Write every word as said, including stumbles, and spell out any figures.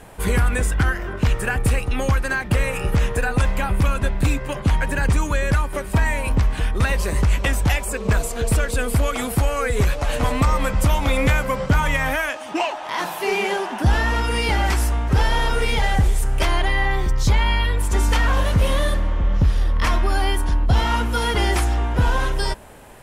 Here on this earth, did I take more than I gave? Did I look out for the people, or did I do it all for fame? Legend is Exodus, searching for euphoria. My mama told me never bow your head. Whoa. I feel glorious, glorious. Got a chance to start again. I was born for this, born for